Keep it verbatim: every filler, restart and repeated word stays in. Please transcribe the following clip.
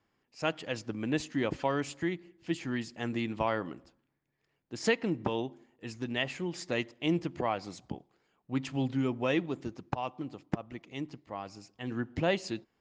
such as the Ministry of Forestry, Fisheries and the Environment. The second bill is the National State Enterprises Bill, which will do away with the Department of Public Enterprises and replace it